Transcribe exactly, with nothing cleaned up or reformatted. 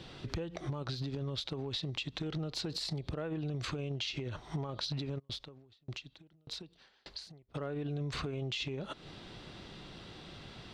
пять макс девяносто восемь четырнадцать с неправильным эф эн че. макс девяносто восемь четырнадцать с неправильным эф эн че.